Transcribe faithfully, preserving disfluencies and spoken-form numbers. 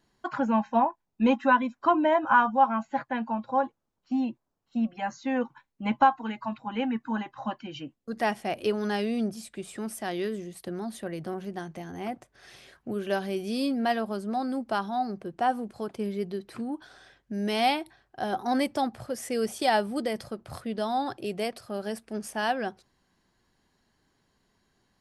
d'autres enfants, mais tu arrives quand même à avoir un certain contrôle qui, qui bien sûr, n'est pas pour les contrôler, mais pour les protéger. Tout à fait. Et on a eu une discussion sérieuse justement sur les dangers d'Internet, où je leur ai dit, malheureusement, nous, parents, on ne peut pas vous protéger de tout, mais euh, en étant, c'est aussi à vous d'être prudent et d'être responsable.